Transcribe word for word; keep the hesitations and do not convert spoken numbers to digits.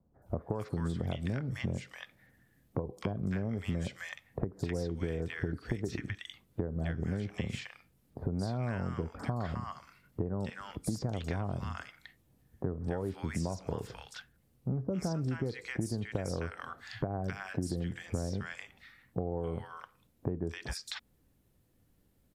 Of course, of course we need we to have need management, management, but that management, management takes away their, their creativity, their imagination. Their imagination. So now, so now they're, they're calm. calm. They don't, they don't speak, speak out of line. line. Their, their voice, voice is muffled. muffled. And sometimes, and sometimes you get, you get students, students that are bad, bad students, students, right? Or, or they just, they just